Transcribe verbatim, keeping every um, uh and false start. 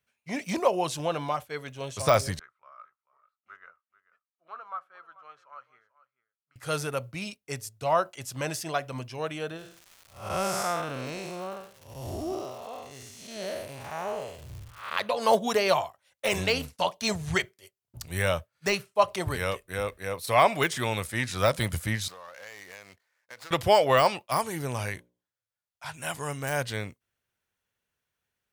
You you know what's one of my favorite joints Besides on here? C J Fly. One of my favorite joints on here. Because of the beat, it's dark, it's menacing like the majority of this. I don't know who they are. And mm. they fucking ripped it. Yeah. They fucking ripped yep, it. Yep, yep, yep. So I'm with you on the features. I think the features are A. And, and to the point where I'm I'm even like, I never imagined